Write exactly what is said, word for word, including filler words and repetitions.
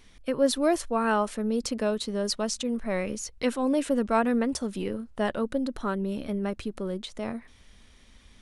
It was worthwhile for me to go to those western prairies, if only for the broader mental view that opened upon me in my pupillage there.